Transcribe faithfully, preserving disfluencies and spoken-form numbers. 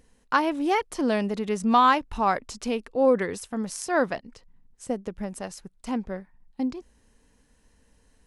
"I have yet to learn that it is my part to take orders from a servant," said the princess with temper, and did